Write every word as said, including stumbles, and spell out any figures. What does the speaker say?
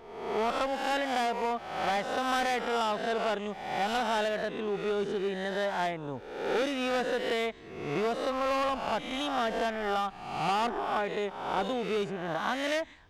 ഓർമ്മക്കാലുണ്ടായപ്പോൾ വയസ്സന്മാരായിട്ടുള്ള ആൾക്കാർ പറഞ്ഞു ഞങ്ങളുടെ കാലഘട്ടത്തിൽ ഉപയോഗിച്ചത് ഇന്നത് ആയിരുന്നു. ഒരു ദിവസത്തെ ദിവസങ്ങളോളം പട്ടിണി മാറ്റാനുള്ള മാർഗമായിട്ട് അത് ഉപയോഗിച്ചിട്ടുണ്ട്. അങ്ങനെ